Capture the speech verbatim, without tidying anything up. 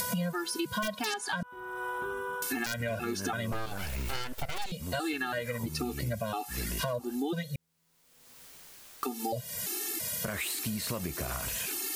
University podcast. I'm, and I'm your host, Danny Martin. And today, Ellie and I are going to be talking about how the more that you... Pražský slabikář.